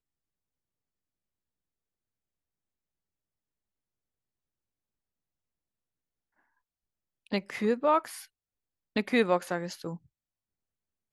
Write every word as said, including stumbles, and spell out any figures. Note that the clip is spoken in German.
Eine Kühlbox? Eine Kühlbox, sagst du.